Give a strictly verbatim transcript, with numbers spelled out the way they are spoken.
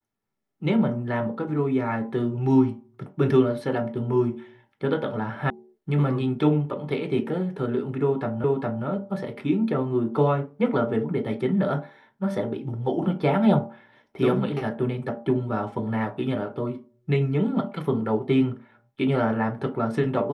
Nếu mình làm một cái video dài từ mười, bình thường là sẽ làm từ mười cho tới tận là hai, nhưng mà nhìn chung tổng thể thì cái thời lượng video tầm video tầm nó nó sẽ khiến cho người coi, nhất là về vấn đề tài chính nữa, nó sẽ bị buồn ngủ, nó chán hay không? Thì ông nghĩ là tôi nên tập trung vào phần nào, kiểu như là tôi nên nhấn mạnh cái phần đầu tiên, kiểu như là làm thật là sinh động